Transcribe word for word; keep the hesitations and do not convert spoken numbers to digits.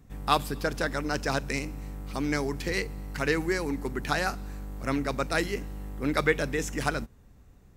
आपसे चर्चा करना चाहते हैं। हमने उठे, खड़े हुए, उनको बिठाया और हमने कहा बताइए। तो उनका बेटा देश की हालत